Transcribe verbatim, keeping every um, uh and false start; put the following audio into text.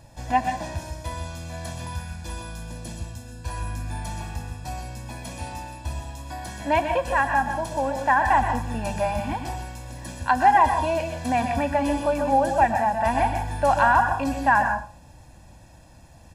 रख। नेट के साथ आपको फोर स्टार पैचेस दिए गए हैं। अगर आपके नेट में कहीं कोई होल पड़ जाता है तो आप इन स्टार